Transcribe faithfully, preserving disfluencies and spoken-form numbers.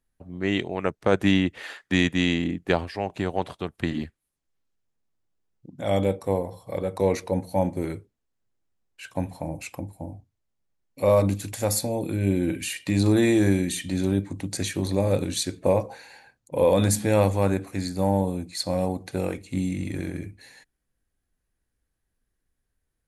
mais on n'a pas des, des, des, d'argent qui rentre dans le pays. Ah, d'accord. Ah, d'accord, je comprends un peu. Je comprends, je comprends. Ah, de toute façon, euh, je suis désolé, euh, je suis désolé pour toutes ces choses-là. euh, Je sais pas. Euh, on espère avoir des présidents euh, qui sont à la hauteur et qui, euh,